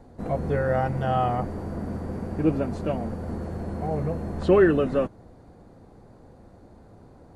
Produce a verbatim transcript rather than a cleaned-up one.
Up there on, uh... he lives on Stone. Oh, no. Sawyer lives up.